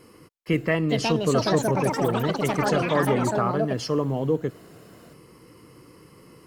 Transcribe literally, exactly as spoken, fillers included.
che tenne sotto la sua protezione e che cercò di aiutare nel solo modo che